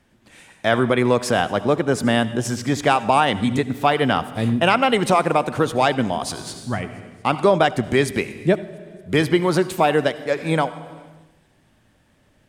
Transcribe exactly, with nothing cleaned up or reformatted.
Everybody looks at, like, look at this, man. This has just got by him. He didn't fight enough. And, and I'm not even talking about the Chris Weidman losses. Right. I'm going back to Bisping. Yep. Bisping was a fighter that, you know,